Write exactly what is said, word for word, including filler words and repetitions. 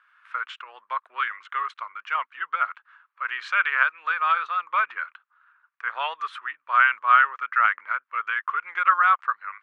Fetched old Buck Williams' ghost on the jump, you bet, but he said he hadn't laid eyes on Bud yet. They hauled the suite by and by with a dragnet, but they couldn't get a rap from him.